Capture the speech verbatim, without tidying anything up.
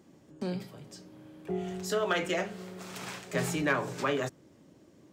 Mm. So, my dear, you can see now why you are